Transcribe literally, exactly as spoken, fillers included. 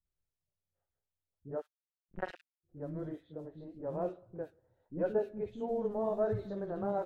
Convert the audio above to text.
ja myristämisi ja välttä, ja teki suurmaa väriseminen